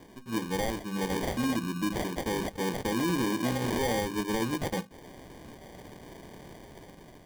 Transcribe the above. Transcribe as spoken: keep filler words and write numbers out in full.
возражения России Советского Союза и возразить